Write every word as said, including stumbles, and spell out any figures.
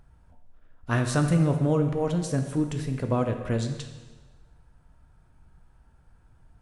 I have something of more importance than food to think about at present.